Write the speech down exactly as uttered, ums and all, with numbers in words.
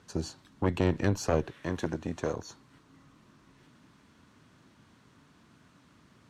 we gain insight into the details.